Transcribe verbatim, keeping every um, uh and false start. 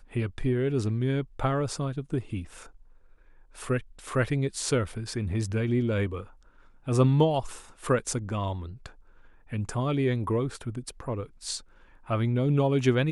he appeared as a mere parasite of the heath, fret, fretting its surface in his daily labour, as a moth frets a garment, entirely engrossed with its products, having no knowledge of any